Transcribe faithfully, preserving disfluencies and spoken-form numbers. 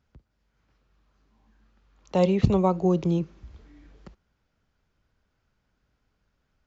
тариф новогодний